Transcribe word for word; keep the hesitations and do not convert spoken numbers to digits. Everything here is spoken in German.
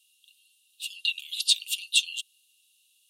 Von den achtzehn Franzosen